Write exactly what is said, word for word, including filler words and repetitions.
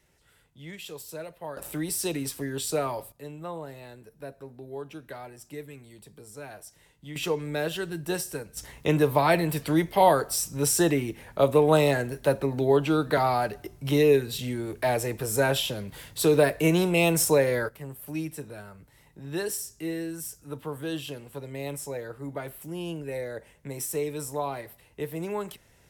You shall set apart three cities for yourself in the land that the Lord your God is giving you to possess. You shall measure the distance and divide into three parts the city of the land that the Lord your God gives you as a possession, so that any manslayer can flee to them. This is the provision for the manslayer who by fleeing there may save his life. If anyone